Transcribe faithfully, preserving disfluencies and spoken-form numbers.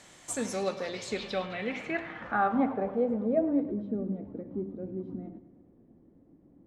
Золотый эликсир, темный эликсир. В некоторых есть гемы, еще в некоторых есть различные